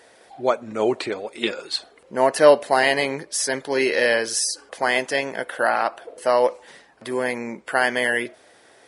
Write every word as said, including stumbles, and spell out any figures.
what no-till is. No-till planting simply is planting a crop without doing primary